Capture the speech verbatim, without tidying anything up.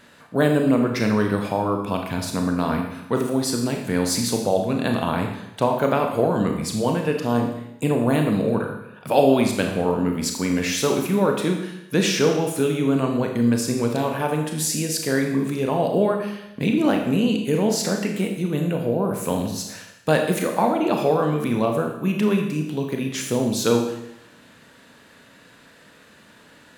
Random Number Generator Horror Podcast number nine, where the voice of Night Vale, Cecil Baldwin, and I talk about horror movies one at a time in a random order. I've always been horror movie squeamish, so if you are too, this show will fill you in on what you're missing without having to see a scary movie at all. Or maybe like me, it'll start to get you into horror films. But if you're already a horror movie lover, we do a deep look at each film, so